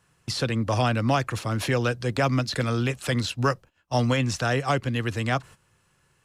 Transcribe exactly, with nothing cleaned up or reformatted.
sitting behind a microphone feel that the government's going to let things rip on Wednesday, open everything up.